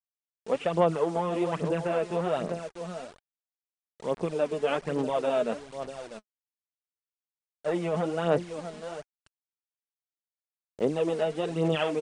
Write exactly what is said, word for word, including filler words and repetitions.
وشر الأمور محدثاتها وكل بدعة ضلالة. أيها الناس، إن من أجل نعم